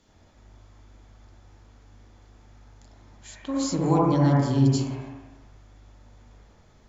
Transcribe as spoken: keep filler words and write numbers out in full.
что сегодня надеть